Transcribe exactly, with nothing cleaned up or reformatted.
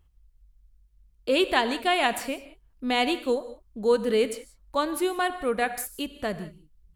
এই তালিকায় আছে ম্যারিকো, গোদরেজ, কনজ্যুমার প্রোডাক্টস ইত্যাদি।